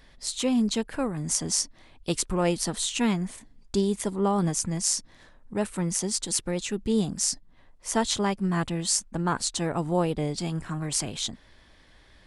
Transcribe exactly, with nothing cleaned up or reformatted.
strange occurrences, exploits of strength, deeds of lawlessness, references to spiritual beings. Such like matters the master avoided in conversation.